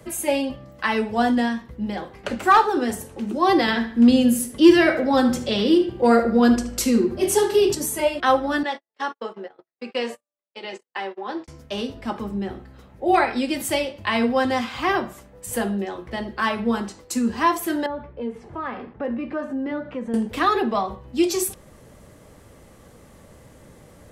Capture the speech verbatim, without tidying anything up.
saying I wanna milk. The problem is wanna means either want a or want to. It's okay to say I want a cup of milk because it is I want a cup of milk. Or you can say I wanna have some milk, then I want to have some milk is fine. But because milk is uncountable, you just